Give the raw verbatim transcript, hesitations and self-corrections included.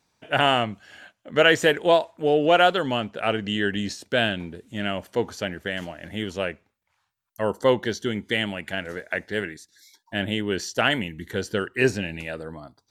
Um, but I said, well, well, what other month out of the year do you spend, you know, focus on your family? And he was like, or focus doing family kind of activities. And he was stymied because there isn't any other month.